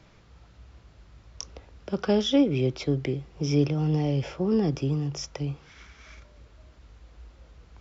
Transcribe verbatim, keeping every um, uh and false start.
покажи в ютубе зеленый айфон одиннадцатый